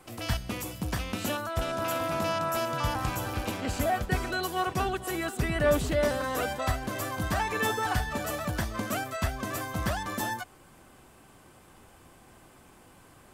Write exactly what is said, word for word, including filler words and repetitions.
يشدك للغربة وتي صغيرة وشابة اقلبه